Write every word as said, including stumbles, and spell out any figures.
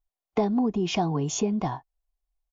但目的尚为先的。